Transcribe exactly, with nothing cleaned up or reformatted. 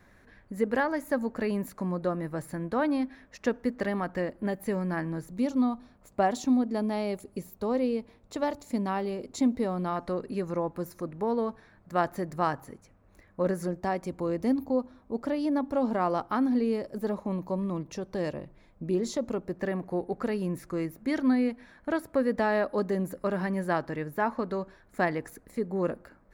зібралися в Українському домі в Есендоні, щоб підтримати національну збірну в першому для неї в історії чвертьфіналі Чемпіонату Європи з футболу двадцять двадцять. У результаті поєдинку Україна програла Англії з рахунком нуль чотири. Більше про підтримку української збірної розповідає один з організаторів заходу Фелікс Фігурик.